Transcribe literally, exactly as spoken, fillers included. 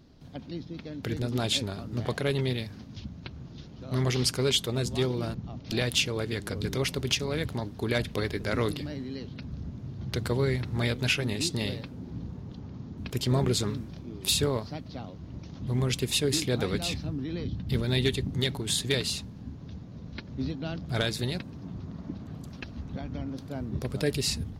предназначена, но, по крайней мере, мы можем сказать, что она сделана для человека, для того, чтобы человек мог гулять по этой дороге. Таковы мои отношения с ней. Таким образом, все, вы можете все исследовать, и вы найдете некую связь. Разве нет? Попытайтесь